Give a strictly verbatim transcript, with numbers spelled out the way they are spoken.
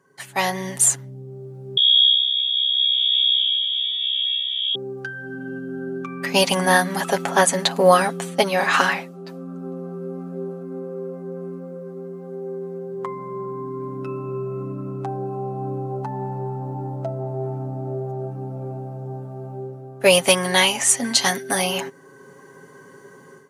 friends. Greeting them with a pleasant warmth in your heart. Breathing nice and gently,